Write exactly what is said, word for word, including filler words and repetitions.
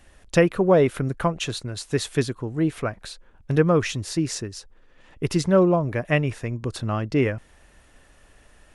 Take away from the consciousness this physical reflex, and emotion ceases. It is no longer anything but an idea.